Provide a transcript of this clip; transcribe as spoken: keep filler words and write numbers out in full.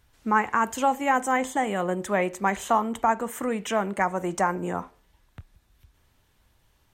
Mae adroddiadau lleol yn dweud mai llond bag o ffrwydron gafodd ei danio.